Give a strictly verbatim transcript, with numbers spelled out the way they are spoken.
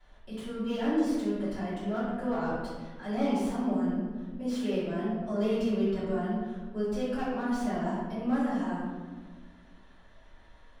It will be understood that I do not go out unless someone, Miss Raymond or Lady Winterbourne, will take up Marcella and mother her.